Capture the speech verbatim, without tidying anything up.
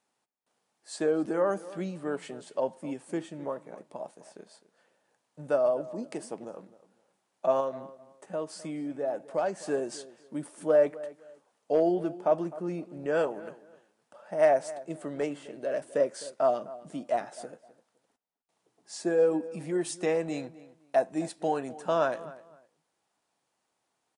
So there are three versions of the efficient market hypothesis. The weakest of them um, tells you that prices reflect all the publicly known past information that affects uh, the asset. So if you're standing at this point in time